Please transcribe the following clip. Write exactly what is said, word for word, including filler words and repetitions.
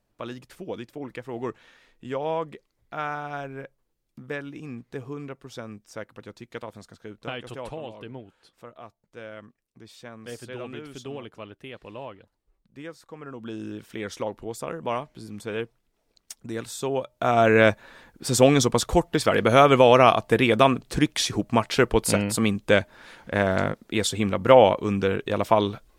League två, det är två olika frågor. Jag är väl inte hundra procent säker på att jag tycker att Allsvenskan ska utökas. Nej, totalt emot. För att eh, det känns... Det är för dåligt, nu för dålig kvalitet på lagen. Dels kommer det nog bli fler slagpåsar bara, precis som du säger. Dels så är eh, säsongen så pass kort i Sverige, behöver vara att det redan trycks ihop matcher på ett sätt mm. som inte eh, är så himla bra under i alla fall